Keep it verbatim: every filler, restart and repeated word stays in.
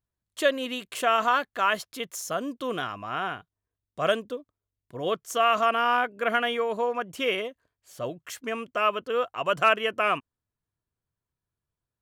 उच्चनिरीक्षाः काश्चित् सन्तु नाम, परन्तु प्रोत्साहनाग्रहणयोः मध्ये सौक्ष्म्यं तावत् अवधार्यताम्।